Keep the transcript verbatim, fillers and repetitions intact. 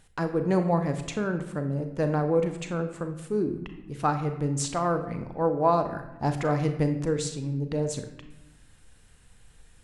I would no more have turned from it than I would have turned from food if I had been starving, or water after I had been thirsting in the desert.